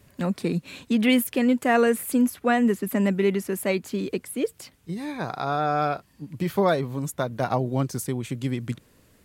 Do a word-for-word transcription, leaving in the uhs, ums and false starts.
Okay. Idris, can you tell us since when the Sustainability Society exists? Yeah. Uh, before I even start that, I want to say we should give a big